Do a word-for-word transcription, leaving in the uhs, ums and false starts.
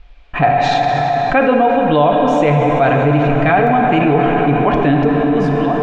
hash. Cada novo bloco serve para verificar o anterior e, portanto, os blocos